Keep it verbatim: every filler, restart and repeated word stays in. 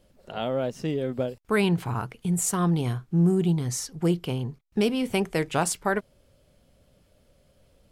All right, see you, everybody. Brain fog, insomnia, moodiness, weight gain. Maybe you think they're just part of